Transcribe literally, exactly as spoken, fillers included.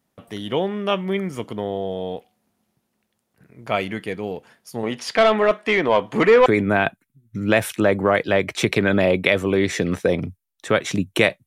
だっていろんな民族のがいるけど、その一から村っていうのはブレは between that left leg, right leg, chicken and egg evolution thing to actually get